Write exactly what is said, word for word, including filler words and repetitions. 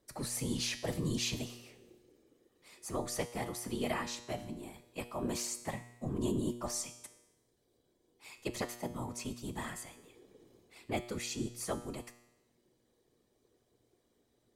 Zkusíš první švih. Svou sekeru svíráš pevně, jako mistr umění kosit. Ti před tebou cítí bázeň. Netuší, co bude.